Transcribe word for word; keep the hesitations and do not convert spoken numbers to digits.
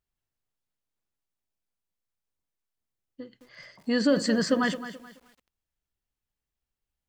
E os outros ainda são mais.